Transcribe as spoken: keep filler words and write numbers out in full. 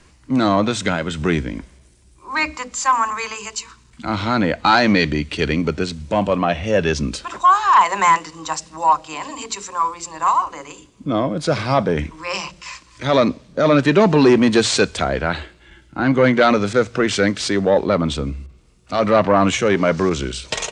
No, this guy was breathing. Rick, did someone really hit you? Oh, honey, I may be kidding, but this bump on my head isn't. But why? The man didn't just walk in and hit you for no reason at all, did he? No, it's a hobby. Rick. Helen, Ellen, if you don't believe me, just sit tight. I, I'm going down to the fifth Precinct to see Walt Levinson. I'll drop around and show you my bruises.